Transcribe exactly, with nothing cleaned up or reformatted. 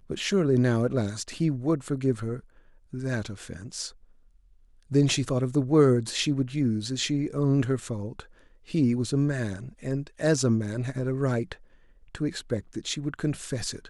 But surely now at last he would forgive her that offence. Then she thought of the words she would use as she owned her fault. He was a man, and as a man had a right to expect that she would confess it.